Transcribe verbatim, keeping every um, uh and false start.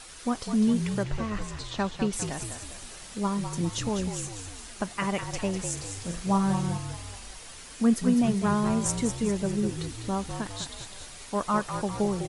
What neat repast shall feast us, light and choice, of Attic taste with wine, whence we may rise to hear the lute well touched, or artful voice